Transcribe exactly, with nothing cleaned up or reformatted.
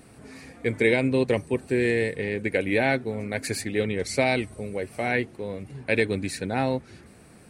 entregando transporte de, eh, de calidad, con accesibilidad universal, con wifi, con aire acondicionado.